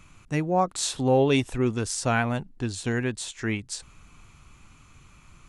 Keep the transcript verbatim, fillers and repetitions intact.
They walked slowly through the silent, deserted streets.